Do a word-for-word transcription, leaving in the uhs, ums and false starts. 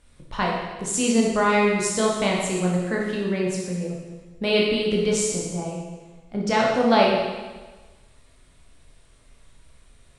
Pipe, the seasoned briar you still fancy when the curfew rings for you. May it be the distant day, and doubt the light